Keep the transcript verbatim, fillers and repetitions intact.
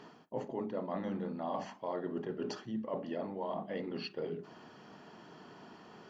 Aufgrund der mangelnden Nachfrage wird der Betrieb ab Januar eingestellt.